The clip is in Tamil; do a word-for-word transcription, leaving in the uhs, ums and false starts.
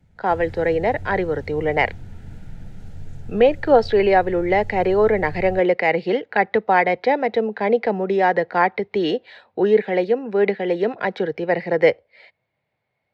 காவல்துறையினர் அறிவுறுத்தியுள்ளனர். மேற்கு ஆஸ்திரேலியாவில் உள்ள கரையோர நகரங்களுக்கு அருகில் கட்டுப்பாடற்ற மற்றும் கணிக்க முடியாத காட்டுத்தீ உயிர்களையும் வீடுகளையும் அச்சுறுத்தி வருகிறது.